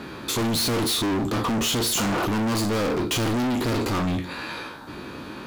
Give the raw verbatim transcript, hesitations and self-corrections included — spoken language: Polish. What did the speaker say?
w swoim sercu taką przestrzeń, którą nazwę czarnymi kartami.